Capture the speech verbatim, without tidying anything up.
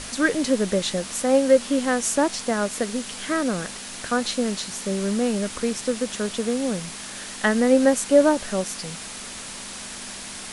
has written to the bishop, saying that he has such doubts that he cannot conscientiously remain a priest of the Church of England, and that he must give up Helston.